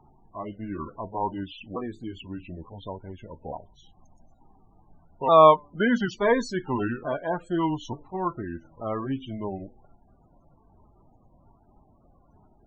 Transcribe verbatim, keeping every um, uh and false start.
idea about this. What is this regional consultation about? Uh, this is basically a F A O-supported uh, regional